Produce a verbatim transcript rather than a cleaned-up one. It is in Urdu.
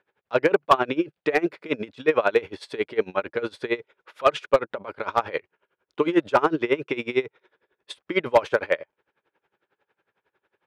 اگر پانی ٹینک کے نچلے والے حصے کے مرکز سے فرش پر ٹپک رہا ہے تو یہ جان لیں کہ یہ اسپیڈ واشر ہے۔